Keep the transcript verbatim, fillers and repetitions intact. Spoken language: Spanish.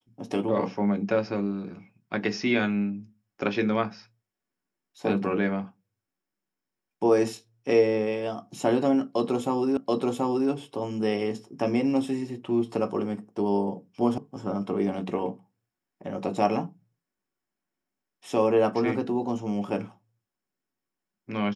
a este O grupo. fomentás al- a que sigan trayendo más del Exacto. problema. Pues eh, salió también otros audios, otros audios donde es- también no sé si tuviste la polémica que tuvo, pues, o sea, en otro vídeo, en otro, en otra charla, sobre la polémica que Sí, tuvo con su mujer. no,